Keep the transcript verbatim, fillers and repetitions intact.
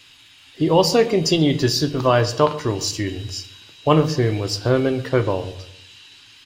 He also continued to supervise doctoral students, one of whom was Hermann Kobold.